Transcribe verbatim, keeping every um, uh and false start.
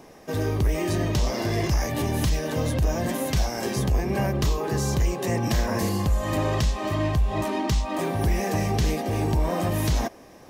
The reason why I can feel those butterflies when I go to sleep at night. You really make me wanna fly.